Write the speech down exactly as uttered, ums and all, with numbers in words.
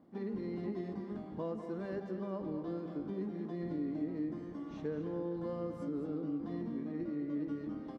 Hasret kaldık birliği, şen olasın birliği.